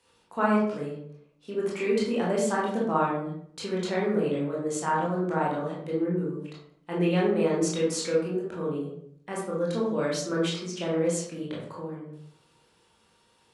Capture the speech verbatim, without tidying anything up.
Quietly, he withdrew to the other side of the barn, to return later when the saddle and bridle had been removed, and the young man stood stroking the pony, as the little horse munched his generous feed of corn.